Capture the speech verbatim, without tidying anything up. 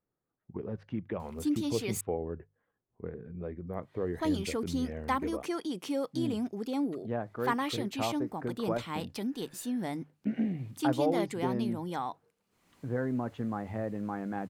Well, let's keep going. Let's 今 keep 天是 pushing forward. Where- Like not throw your 欢迎 hands up 收 in the 听 air and give W up. Q E Q 一零五点五 Yeah, great, 法拉盛 great 之声 topic, 广播 good 电台 question. 整点新闻。今 I've 天的 always 主要内 been 容有： very much in my head and my